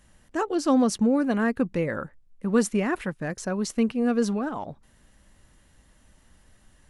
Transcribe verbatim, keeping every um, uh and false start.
That was almost more than I could bear. It was the after effects I was thinking of as well.